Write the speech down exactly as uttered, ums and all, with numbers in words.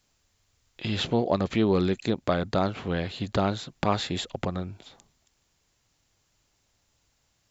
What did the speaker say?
his moves on the field were likened by a dance where he danced past his opponents